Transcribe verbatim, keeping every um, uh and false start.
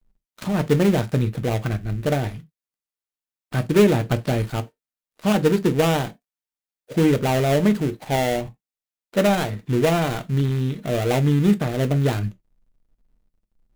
เขาอาจจะไม่อยากสนิทกับเราขนาดนั้นก็ได้อาจจะด้วยหลายปัจจัยครับเขาอาจจะรู้สึกว่าคุยกับเราแล้วไม่ถูกคอก็ได้หรือว่ามีเออเรามีนิสัยอะไรบางอย่าง